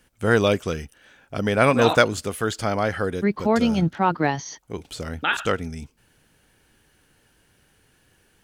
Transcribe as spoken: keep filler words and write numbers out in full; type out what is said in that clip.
Very likely. I mean, I don't know if that was the first time I heard it. Recording but, uh, in progress. Oh, sorry. Ah. Starting the...